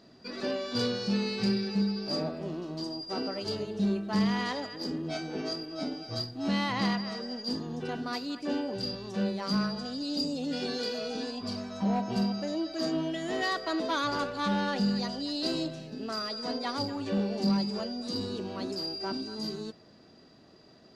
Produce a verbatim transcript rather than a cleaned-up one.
อกกระปรีมีแฟนแม่คุณจะไม่ถึงอย่างนี้อกตึงตึงเนื้อปันปลาพายอย่างนี้นายวันเย้าอยู่ยวนยี่มาอยู่กับพี่